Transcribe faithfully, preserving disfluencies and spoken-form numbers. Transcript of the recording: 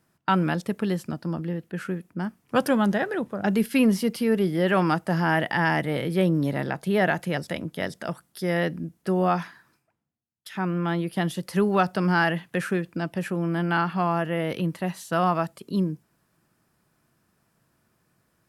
anmält till polisen att de har blivit beskjutna. Vad tror man det beror på då? Ja, det finns ju teorier om att det här är gängrelaterat helt enkelt. Och då kan man ju kanske tro att de här beskjutna personerna har intresse av att inte